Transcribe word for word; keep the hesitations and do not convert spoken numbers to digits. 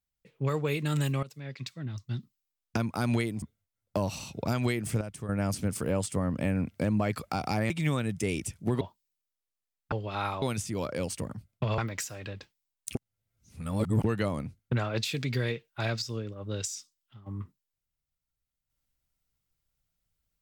We're waiting on that North American tour announcement. I'm I'm waiting. Oh, I'm waiting for that tour announcement for Alestorm. And and Mike, I, I'm taking you on a date. We're going. Oh wow. Going to see Alestorm. Oh, I'm excited. No, we're going. No, it should be great. I absolutely love this. Um,